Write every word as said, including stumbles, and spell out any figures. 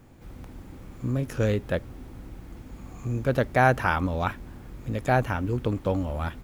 ไม่เคยแต่มึงก็จะกล้าถามเหรอวะมึงจะกล้าถามลูกตรงๆเหรอวะ